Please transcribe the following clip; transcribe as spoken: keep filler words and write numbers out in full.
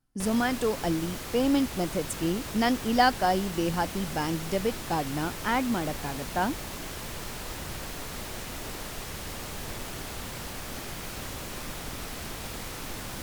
ಜೊ಼ಮ್ಯಾಟೊ ಅಲ್ಲಿ ಪೇಮೆಂಟ್ ಮೆಥಡ್ಸ್‌ಗೆ ನನ್ ಇಲಾಕಾಯೀ ದೇಹಾತಿ bank debit card ನ ಆಡ್ ಮಾಡಕ್ಕಾಗತ್ತಾ?